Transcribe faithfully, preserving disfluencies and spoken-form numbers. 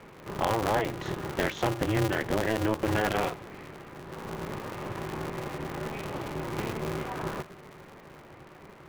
Alright, there's something in there. Go ahead and open that up.